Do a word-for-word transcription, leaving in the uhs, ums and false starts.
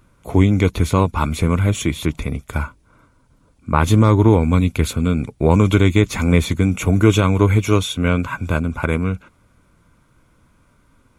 고인 곁에서 밤샘을 할 수 있을 테니까. 마지막으로 어머니께서는 원우들에게 장례식은 종교장으로 해주었으면 한다는 바람을